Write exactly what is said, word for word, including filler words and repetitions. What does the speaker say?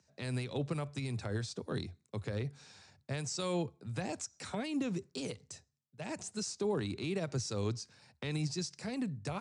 and they open up the entire story, okay? And so that's kind of it. That's the story, eight episodes, and he's just kind of